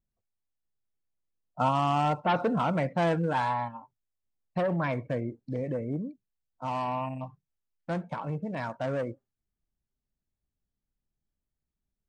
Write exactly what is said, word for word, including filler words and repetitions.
Ờ, tao tính hỏi mày thêm là theo mày thì địa điểm ờ, nên chọn như thế nào? Tại vì